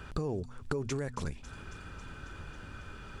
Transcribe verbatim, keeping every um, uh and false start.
Go, go directly.